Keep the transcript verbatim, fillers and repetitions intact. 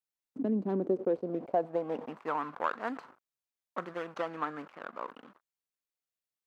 spending time with this person because they make me feel important, or do they genuinely care about me?